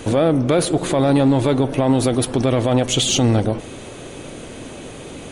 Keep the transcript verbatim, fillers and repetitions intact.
bez uchwalenia nowego planu zagospodarowania przestrzennego.